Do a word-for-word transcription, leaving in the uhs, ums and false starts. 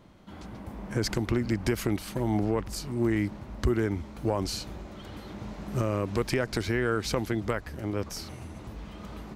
is completely different from what we put in once. Uh, but the actors hear something back, and that's